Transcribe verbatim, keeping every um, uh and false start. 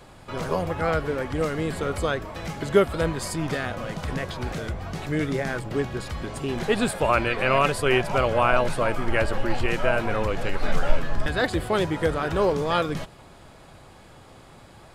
They're like, oh my God, they're like, you know what I mean? So it's like, it's good for them to see that like connection that the community has with this, the team. It's just fun, and, and honestly, it's been a while, so I think the guys appreciate that, and they don't really take it for granted. It's actually funny because I know a lot of the